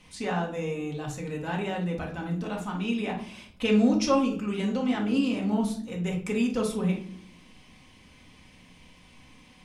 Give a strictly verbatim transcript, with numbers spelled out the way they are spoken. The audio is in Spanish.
de la secretaria del Departamento de la Familia, que muchos, incluyéndome a mí, hemos descrito sus